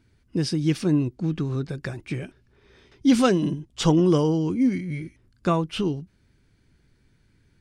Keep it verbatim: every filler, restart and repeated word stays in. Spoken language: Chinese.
那是一份孤独的感觉，一份重楼郁郁高处